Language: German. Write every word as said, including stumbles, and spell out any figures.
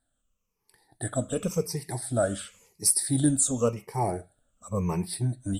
Der komplette Verzicht auf Fleisch ist vielen zu radikal, aber manchen nicht.